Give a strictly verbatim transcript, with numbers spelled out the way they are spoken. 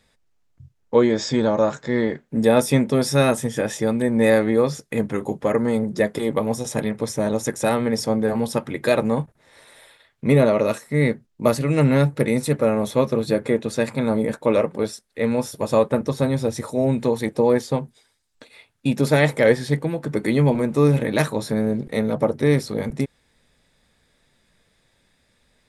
Oye, sí, la verdad es que ya siento esa sensación de nervios en preocuparme, en- ya que vamos a salir pues a los exámenes donde vamos a aplicar, ¿no? Mira, la verdad es que va a ser una nueva experiencia para nosotros, ya que tú sabes que en la vida escolar pues hemos pasado tantos años así juntos y todo eso, y tú sabes que a veces hay como que pequeños momentos de relajos en, en la parte estudiantil.